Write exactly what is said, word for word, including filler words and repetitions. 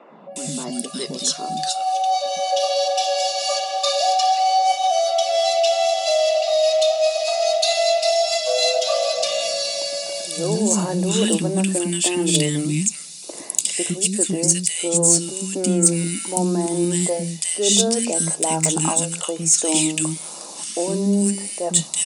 Mind the Podcast. So, hallo, du wunderschönes Sternwesen. Ich begrüße dich zu diesem Moment der Stille, der klaren Ausrichtung und der